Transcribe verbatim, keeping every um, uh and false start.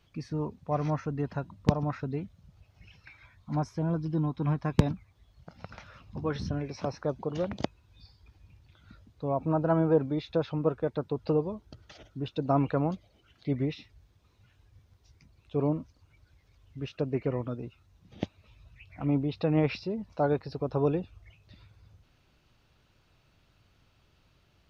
কিছু পরামর্শ দিয়ে থাক পরামর্শ দিই। আমার চ্যানেলে যদি নতুন হয়ে থাকেন অবশ্যই চ্যানেলটি সাবস্ক্রাইব করবেন। তো আপনাদের আমি এবার বিষটা সম্পর্কে একটা তথ্য দেবো, বিষটার দাম কেমন, কী বিষ। চলুন বিষটার দিকে রওনা দিই। আমি বিষটা নিয়ে এসেছি, তার আগে কিছু কথা বলি।